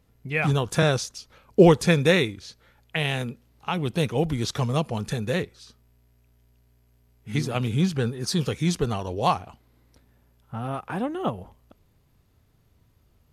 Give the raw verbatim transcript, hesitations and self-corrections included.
yeah. you know, tests or ten days. And I would think Obi is coming up on ten days. He's, I mean, he's been, it seems like he's been out a while. Uh, I don't know.